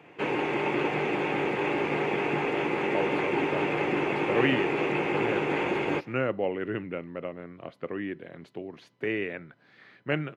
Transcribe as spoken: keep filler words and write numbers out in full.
Asteroid. En stor snöboll i rymden medan en asteroid är en stor sten. Men